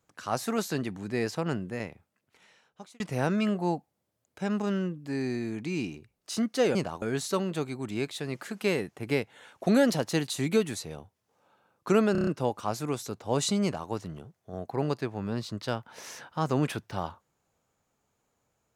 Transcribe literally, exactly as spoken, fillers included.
가수로서 인제 무대에 서는데 확실히 대한민국 팬분들이 진짜 열 열성적이고 리액션이 크게 되게 공연 자체를 즐겨주세요. 그러면 더 가수로서 더 신이 나거든요. 어 그런 것들 보면 진짜 '아 너무 좋다.'